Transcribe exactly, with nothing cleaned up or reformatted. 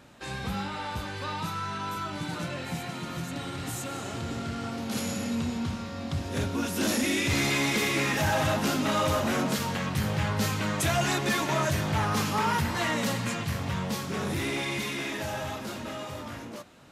It was the heat of the moment, telling me what my heart meant. The heat of the moment.